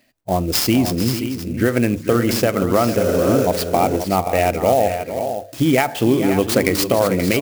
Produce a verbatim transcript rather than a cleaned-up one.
on the season. season. Driven in thirty-seven runs at a leadoff spot is not bad at all. He absolutely looks like a starting